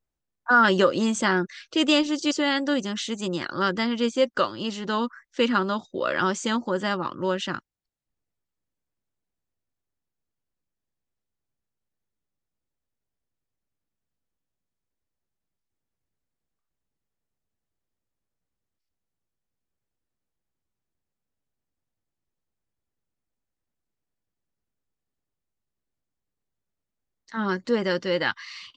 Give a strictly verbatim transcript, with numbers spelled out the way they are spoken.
啊，有印象。这电视剧虽然都已经十几年了，但是这些梗一直都非常的火，然后鲜活在网络上。啊，对的，对的，